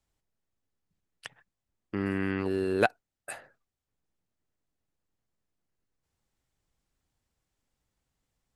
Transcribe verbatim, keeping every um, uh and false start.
مم، لا.